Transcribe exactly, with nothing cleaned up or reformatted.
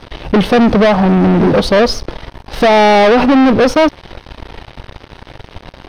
بالفن تبعهم من القصص. فواحدة من القصص